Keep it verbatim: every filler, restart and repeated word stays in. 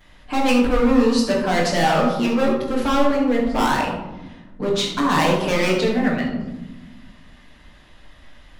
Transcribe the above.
Having perused the cartel, he wrote the following reply, which I carried to Hermann.